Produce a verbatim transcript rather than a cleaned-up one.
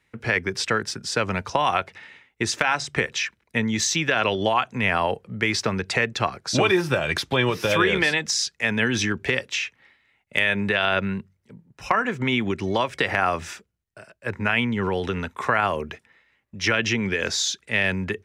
peg that starts at seven o'clock is fast pitch. And you see that a lot now based on the TED Talk. So what is that? Explain what that three is. Three minutes and there's your pitch. And um, part of me would love to have a nine-year-old in the crowd judging this and